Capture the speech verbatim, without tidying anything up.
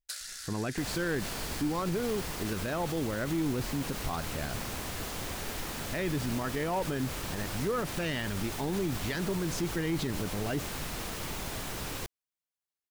From Electric Surge, Who on Who is available wherever you listen to podcasts. Hey, this is Mark A. Altman, and if you're a fan of the only gentleman secret agent with a life